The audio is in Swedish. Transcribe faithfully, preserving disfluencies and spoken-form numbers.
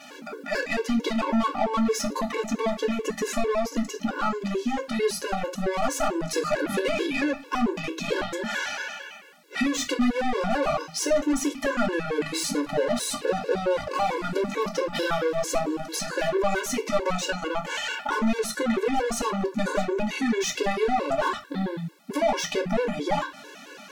Jag, jag tänker om man, om man liksom kopplar tillbaka lite till förra avsnittet med andlighet och just det att vara sann mot sig själv, för det är ju andlighet. Hur ska man göra då? Säg att man sitter här nu och lyssnar på oss. Ja, men de pratar om att vara sann mot sig själv. Och här sitter jag bara och känner att ja, men jag skulle vilja vara sann mot mig själv, men hur ska jag göra? Mm. Var ska jag börja?